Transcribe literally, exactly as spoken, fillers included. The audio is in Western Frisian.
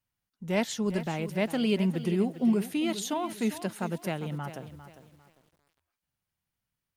Dêr soe der by it wetterliedingbedriuw ûngefear sân fyftich foar betelje moatte.